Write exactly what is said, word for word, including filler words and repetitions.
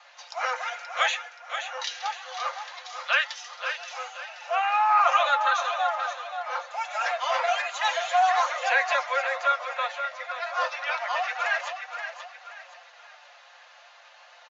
Push, push. Lights, lights. Burada taşla, taşla. Çek, çek, buyurun, çek, burada.